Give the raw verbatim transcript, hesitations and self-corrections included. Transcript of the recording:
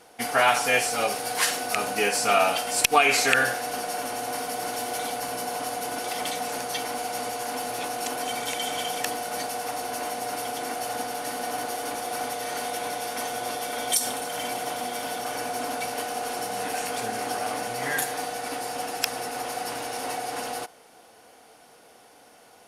Process of, of this uh, splicer. Turn it around here.